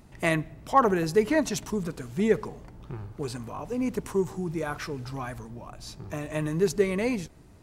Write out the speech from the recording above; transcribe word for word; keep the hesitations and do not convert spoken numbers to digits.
And part of it is they can't just prove that the vehicle mm. was involved. They need to prove who the actual driver was. Mm. And, and in this day and age,